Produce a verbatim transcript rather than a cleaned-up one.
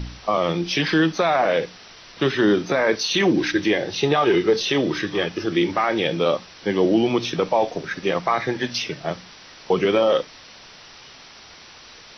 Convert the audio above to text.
嗯，其实在就是在七五事件，新疆有一个七五事件，就是零八年的那个乌鲁木齐的暴恐事件发生之前，我觉得